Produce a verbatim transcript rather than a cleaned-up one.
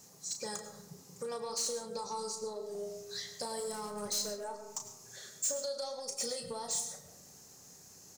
İşte buna basıyorum, daha hızlı oluyor. Daha yavaşlara. Şurada double click var.